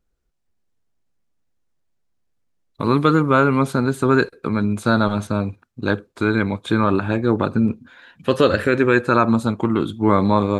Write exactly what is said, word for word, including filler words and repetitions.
والله البدل بقى مثلا لسه بادئ من سنة مثلا، لعبت ماتشين ولا حاجة، وبعدين الفترة الأخيرة دي بقيت ألعب مثلا كل أسبوع مرة،